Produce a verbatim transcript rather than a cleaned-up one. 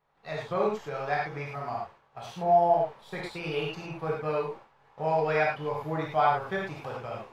as boats go, that could be from a, a small sixteen, eighteen foot boat all the way up to a forty-five or fifty foot boat.